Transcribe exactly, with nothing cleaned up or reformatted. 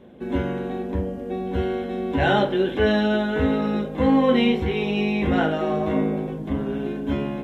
자 뜻은 우니 시마라